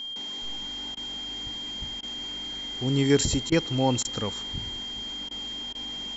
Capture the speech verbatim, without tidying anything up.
университет монстров